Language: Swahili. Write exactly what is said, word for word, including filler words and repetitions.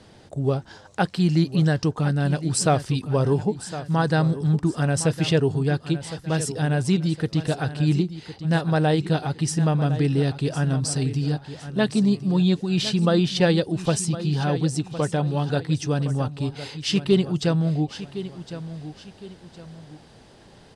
kuwa akili inatokana na usafi wa roho. Maadamu mtu anasafisha roho yake, basi anazidi katika akili na malaika akisimama mbele yake anamsaidia. Lakini mwenye kuishi maisha ya ufasiki hawezi kupata mwanga kichwani mwake. Shikeni ucha Mungu.